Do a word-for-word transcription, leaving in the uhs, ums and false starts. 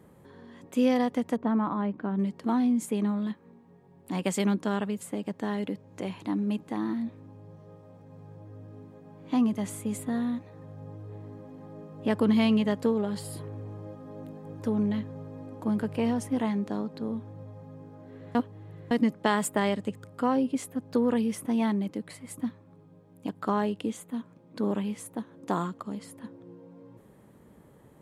Tiedät, että tämä aika on nyt vain sinulle, eikä sinun tarvitse eikä täydy tehdä mitään. Hengitä sisään, ja kun hengität ulos, tunne, kuinka kehosi rentoutuu. Voit nyt päästää irti kaikista turhista jännityksistä ja kaikista turhista taakoista.